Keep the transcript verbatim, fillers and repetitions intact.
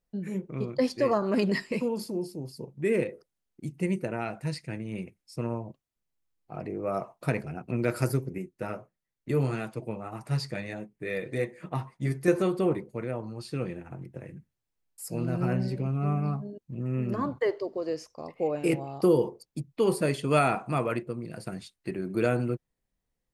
うん。う行ったん。人があで、んまりいない。そうそうそうそう。で、行ってみたら、確かに、その、あれは彼かなうんが家族で行ったようなとこが確かにあって、で、あ、言ってた通り、これは面白いな、みたいな。うそんな感じかな。ーん。うん。なんてとこですか、公えっ園は。と、一等最初は、まあ割と皆さん知ってるグランド